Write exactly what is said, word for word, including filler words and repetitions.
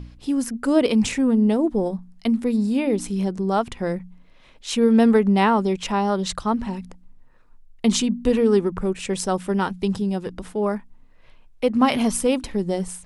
He was good and true and noble, and for years he had loved her. She remembered now their childish compact, and she bitterly reproached herself for not thinking of it before. It might have saved her this.